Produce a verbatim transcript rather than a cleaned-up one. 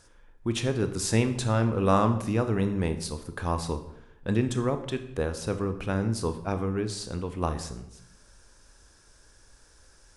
which had at the same time alarmed the other inmates of the castle, and interrupted their several plans of avarice and of license.